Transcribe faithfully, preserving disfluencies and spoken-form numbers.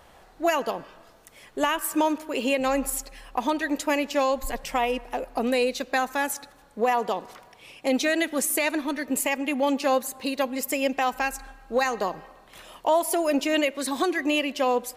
Well done. Last month he announced one hundred and twenty jobs at Tribe on the edge of Belfast. Well done. In June it was seven hundred and seventy-one jobs at P W C in Belfast. Well done. Also in June it was one hundred and eighty jobs